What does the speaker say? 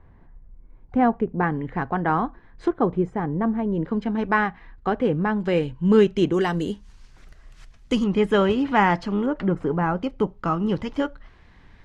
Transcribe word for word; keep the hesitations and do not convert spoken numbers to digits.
Theo kịch bản khả quan đó, xuất khẩu thủy sản năm hai nghìn không trăm hai mươi ba có thể mang về mười tỷ đô la Mỹ. Tình hình thế giới và trong nước được dự báo tiếp tục có nhiều thách thức.